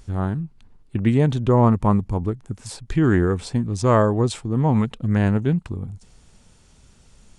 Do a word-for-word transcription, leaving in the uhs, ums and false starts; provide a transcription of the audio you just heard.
time, it began to dawn upon the public that the superior of Saint Lazare was for the moment a man of influence.